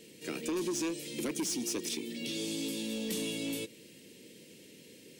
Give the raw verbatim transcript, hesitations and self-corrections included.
K televize dva tisíce tři.